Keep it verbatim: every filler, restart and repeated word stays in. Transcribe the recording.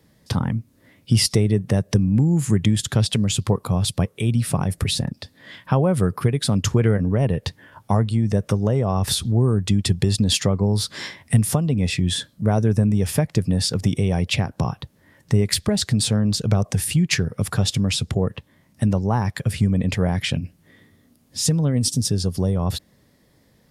time, he stated that the move reduced customer support costs by eighty-five percent. However, critics on Twitter and Reddit argue that the layoffs were due to business struggles and funding issues rather than the effectiveness of the A I chatbot. They express concerns about the future of customer support and the lack of human interaction. Similar instances of layoffs